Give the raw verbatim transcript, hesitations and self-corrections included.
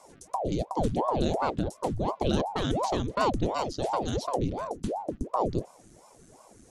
Tiap tidak berbeda, gue telah dan sampai dengan setengah sembilan. Untuk